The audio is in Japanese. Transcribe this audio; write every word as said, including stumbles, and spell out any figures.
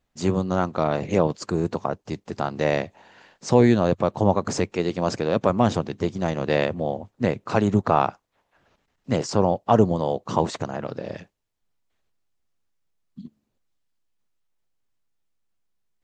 自分のなんか部屋を作るとかって言ってたんで、そういうのはやっぱり細かく設計できますけど、やっぱりマンションってできないので、もうね、借りるか、ね、そのあるものを買うしかないので、